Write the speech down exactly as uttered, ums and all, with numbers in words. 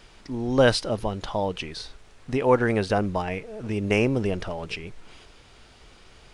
list of ontologies. The ordering is done by the name of the ontology,